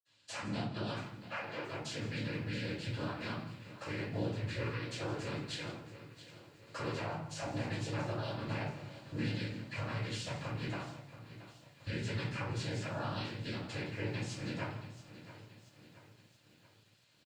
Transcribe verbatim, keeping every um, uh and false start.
삼 년 동안 발표된 진민을 위해 기도하며 그의 모든 피를 채워져 있죠. 그러자 삼 년이 지나던 어느 날 위기는 변하기 시작합니다. 이제는 당시의 상황을 이렇게 표현했습니다.